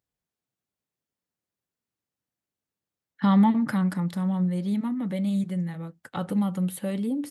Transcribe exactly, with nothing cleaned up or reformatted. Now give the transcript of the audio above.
Tamam kankam tamam vereyim ama beni iyi dinle bak. Adım adım söyleyeyim.